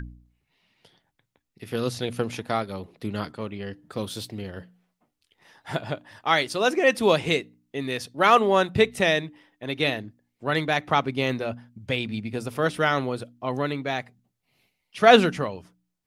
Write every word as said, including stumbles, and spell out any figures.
If you're listening from Chicago, do not go to your closest mirror. All right, so let's get into a hit in this. Round one, pick ten. And again, running back propaganda, baby, because the first round was a running back treasure trove.